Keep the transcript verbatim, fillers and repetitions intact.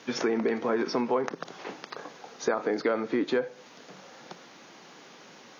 Just Liam being played at some point. See how things go in the future.